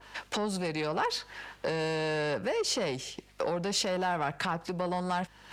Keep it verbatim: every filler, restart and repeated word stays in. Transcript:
poz veriyorlar ee, ve şey orada şeyler var, kalpli balonlar.